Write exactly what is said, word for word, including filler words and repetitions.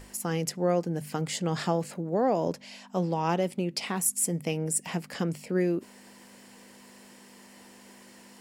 science world and the functional health world, a lot of new tests and things have come through